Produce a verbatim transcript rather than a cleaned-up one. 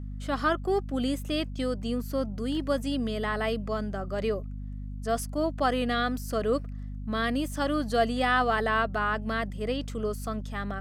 सहरको पुलिसले त्यो दिउँसो दुई बजी मेलालाई बन्द गऱ्यो, जसको परिणामस्वरूप मानिसहरू जलियावाला बागमा धेरै ठुलो सङ्ख्यामा